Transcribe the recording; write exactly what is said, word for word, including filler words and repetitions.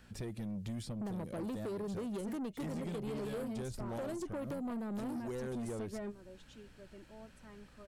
take and do something நம்ம பள்ளி பேருந்து எங்க நிக்குதுன்னு தெரியலையே தொலைஞ்சு போயிட்டோமா நாம where the other